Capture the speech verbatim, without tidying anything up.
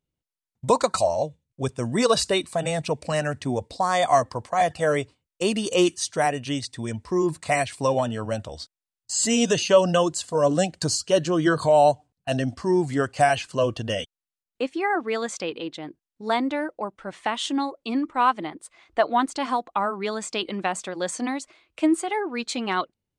Book a call with the Real Estate Financial Planner to apply our proprietary eighty-eight strategies to improve cash flow on your rentals. See the show notes for a link to schedule your call and improve your cash flow today. If you're a real estate agent, lender, or professional in Providence that wants to help our real estate investor listeners, consider reaching out